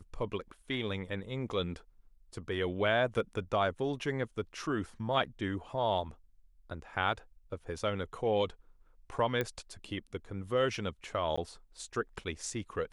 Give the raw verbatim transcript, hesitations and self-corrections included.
public feeling in England to be aware that the divulging of the truth might do harm, and had, of his own accord, promised to keep the conversion of Charles strictly secret.